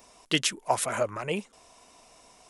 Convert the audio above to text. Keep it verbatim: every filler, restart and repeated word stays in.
Did you offer her money?